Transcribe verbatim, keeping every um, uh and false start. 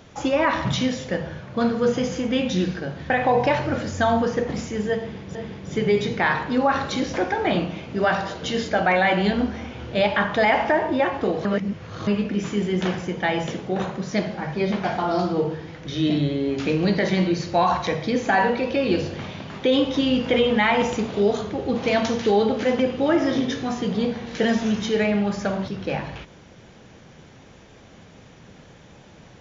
Se é artista, quando você se dedica. Para qualquer profissão você precisa se dedicar. E o artista também. E o artista bailarino é atleta e ator. Ele precisa exercitar esse corpo sempre. Aqui a gente está falando de... Tem muita gente do esporte aqui, sabe o que, que é isso. Tem que treinar esse corpo o tempo todo para depois a gente conseguir transmitir a emoção que quer.